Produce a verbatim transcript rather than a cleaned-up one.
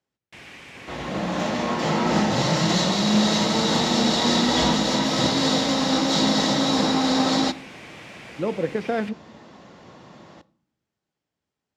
No, pero es que sabes